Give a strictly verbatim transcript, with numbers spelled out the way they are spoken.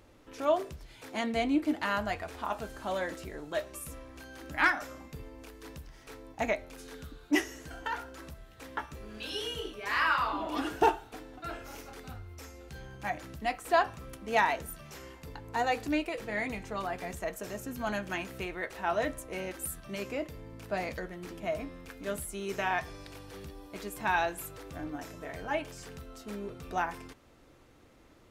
neutral, and then you can add like a pop of color to your lips. Okay. Meow. All right, next up, the eyes. I like to make it very neutral, like I said. So this is one of my favorite palettes. It's Naked by Urban Decay. You'll see that it just has from like a very light to black